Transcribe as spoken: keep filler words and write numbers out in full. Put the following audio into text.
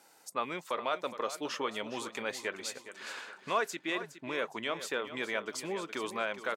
основным форматом прослушивания музыки на сервисе. Ну а теперь мы окунемся в мир Яндекс.Музыки, узнаем, как